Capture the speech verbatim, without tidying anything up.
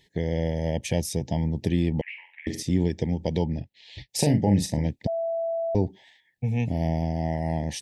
общаться там внутри коллектива и тому подобное. Сами помните, там, uh-huh.